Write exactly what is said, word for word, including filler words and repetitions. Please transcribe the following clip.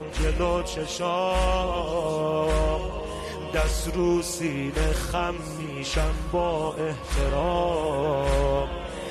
جلو چشام دست رو سینه خم میشم با احترام